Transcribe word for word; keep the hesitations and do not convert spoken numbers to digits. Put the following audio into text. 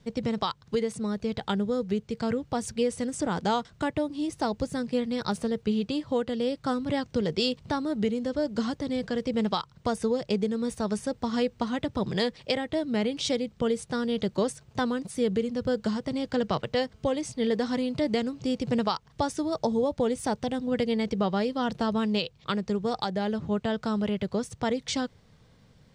තිබෙනවා. විදේශ මාධ්‍යයට අනුව විත්තිකරු පසුගිය සෙනසුරාදා කටොන්හි සව්පු සංකීර්ණය අසල පිහිටි හෝටලයේ කාමරයක් තුලදී තම බිරිඳව ඝාතනය කර තිබෙනවා. පසුව එදිනම සවස පහයි පහට පමණ එරට මැරින් ෂෙරිඩ් පොලිස් ස්ථානයට ගොස් තමන් සිය බිරිඳව ඝාතනය කළ බවට පොලිස් නිලධාරීන්ට දැනුම් දී තිබෙනවා. පසුව ඔහුව පොලිස් අත්අඩංගුවට ගෙන ඇති බවයි වාර්තා වන්නේ. අනතුරුව අදාළ හෝටල් කාමරයට ගොස් පරීක්ෂා